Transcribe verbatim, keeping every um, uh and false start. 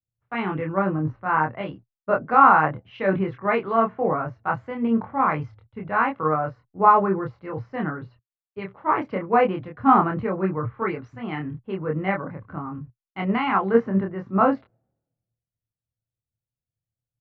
found in Romans five eight. But God showed his great love for us by sending Christ to die for us while we were still sinners. If Christ had waited to come until we were free of sin, he would never have come. And now listen to this most